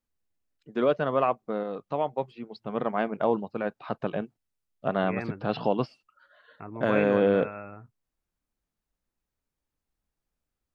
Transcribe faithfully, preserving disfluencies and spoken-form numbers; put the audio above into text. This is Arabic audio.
دلوقتي انا بلعب آه، طبعا بابجي مستمره معايا من اول ما طلعت حتى الان. انا ما جامد. سبتهاش خالص. على الموبايل ولا؟ آه،